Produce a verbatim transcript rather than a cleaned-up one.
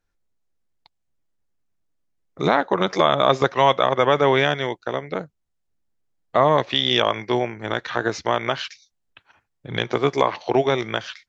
لا كنا نطلع، قصدك نقعد قعدة بدوي يعني والكلام ده. اه، في عندهم هناك حاجة اسمها النخل، ان انت تطلع خروجه للنخل.